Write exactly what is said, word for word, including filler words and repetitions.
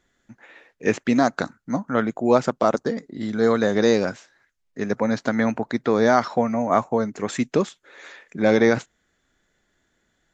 espinaca, ¿no? Lo licúas aparte y luego le agregas. Y le pones también un poquito de ajo, ¿no? Ajo en trocitos. Le agregas